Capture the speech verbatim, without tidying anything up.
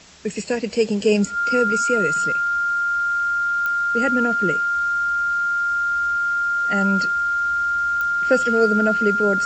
was we started taking games terribly seriously. We had Monopoly. And first of all, the Monopoly board